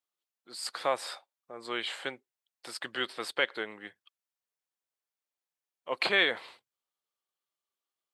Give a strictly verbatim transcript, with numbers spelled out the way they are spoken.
ist krass. Also ich finde, das gebührt Respekt irgendwie. Okay,